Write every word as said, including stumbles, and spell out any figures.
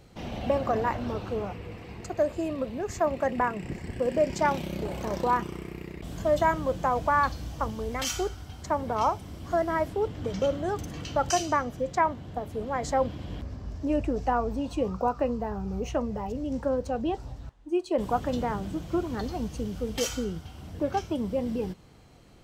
Bên còn lại mở cửa cho tới khi mực nước sông cân bằng với bên trong để tàu qua. Thời gian một tàu qua khoảng mười lăm phút, trong đó hơn hai phút để bơm nước và cân bằng phía trong và phía ngoài sông. Nhiều chủ tàu di chuyển qua kênh đào nối sông Đáy Ninh Cơ cho biết, di chuyển qua kênh đào giúp rút ngắn hành trình phương tiện thủy từ các tỉnh ven biển